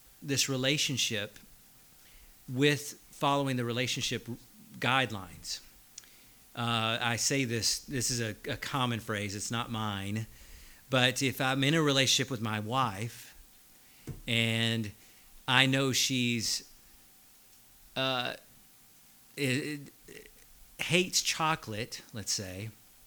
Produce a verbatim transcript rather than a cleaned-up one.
this relationship with following the relationship guidelines. Uh, I say this, this is a, a common phrase, it's not mine, but if I'm in a relationship with my wife and I know she's uh, it, it hates chocolate, let's say,